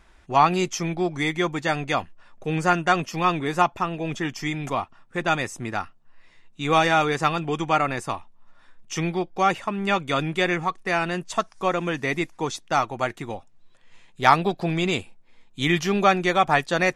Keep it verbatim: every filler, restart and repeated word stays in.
왕이 중국 외교부장 겸 공산당 중앙외사판공실 주임과 회담했습니다. 이화야 외상은 모두 발언에서 중국과 협력 연계를 확대하는 첫걸음을 내딛고 싶다고 밝히고 양국 국민이 일중관계가 발전해